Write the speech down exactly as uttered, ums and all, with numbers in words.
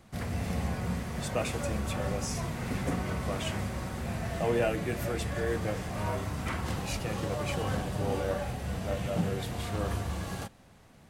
Special teams hurt us, no question. Oh, we had a good first period, but you know, you just can't give up a short goal there. That, that hurt us for sure.